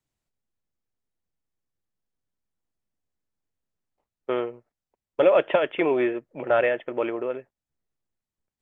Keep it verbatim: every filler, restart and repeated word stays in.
हम्म। मतलब अच्छा अच्छी मूवीज बना रहे हैं आजकल बॉलीवुड वाले।